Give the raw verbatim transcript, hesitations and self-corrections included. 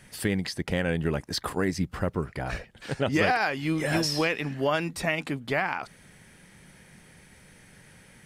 Phoenix to Canada, and you're like this crazy prepper guy. Yeah, like, you, yes. you went in one tank of gas.